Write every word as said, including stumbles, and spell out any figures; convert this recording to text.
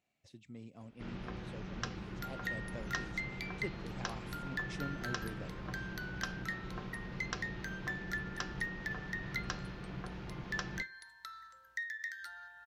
Message me on any of the social medias at Ted Burgess. Typically how I function over there.